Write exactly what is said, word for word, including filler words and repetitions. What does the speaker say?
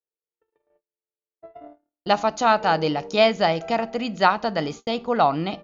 La facciata della chiesa è caratterizzata dalle sei colonne